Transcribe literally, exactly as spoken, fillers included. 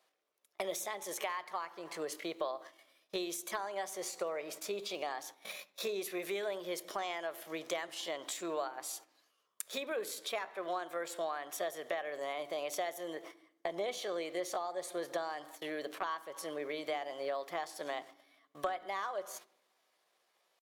in a sense, is God talking to his people. He's telling us his story. He's teaching us. He's revealing his plan of redemption to us. Hebrews chapter one, verse one says it better than anything. It says, in the, initially, this all this was done through the prophets, and we read that in the Old Testament. But now it's